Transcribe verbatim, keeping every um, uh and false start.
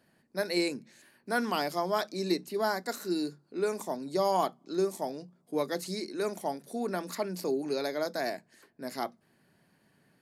นั่นเองนั่นหมายความว่า elite ที่ว่าก็คือเรื่องของยอดเรื่องของหัวกะทิเรื่องของผู้นำขั้นสูงหรืออะไรก็แล้วแต่นะครับ